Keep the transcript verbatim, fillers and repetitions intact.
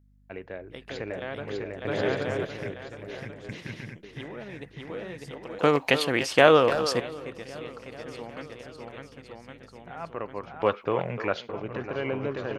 y tal. Excelente, excelente. Y bueno, y después juego que haya viciado, no sé. Ah, pero por supuesto, un clásico. ¿Viste el trailer del Zelda?